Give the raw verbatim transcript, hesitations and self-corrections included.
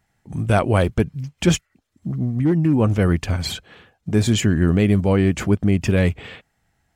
that way. But just, you're new on Veritas. This is your, your maiden voyage with me today.